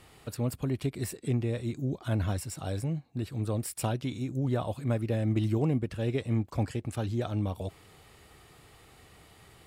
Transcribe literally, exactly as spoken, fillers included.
Migrationspolitik ist in der E U ein heißes Eisen. Nicht umsonst zahlt die E U ja auch immer wieder Millionenbeträge, im konkreten Fall hier an Marokko.